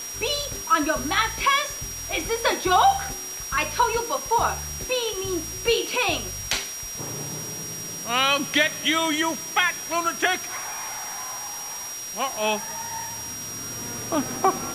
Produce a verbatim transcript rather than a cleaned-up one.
B on your math test? Is this a joke? I told you before, B means beating. I'll get you, you fat lunatic! Uh-oh.